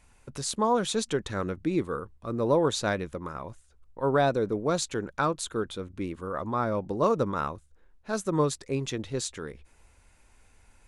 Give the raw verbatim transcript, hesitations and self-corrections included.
But the smaller sister town of Beaver, on the lower side of the mouth, or rather the western outskirts of Beaver a mile below the mouth, has the most ancient history.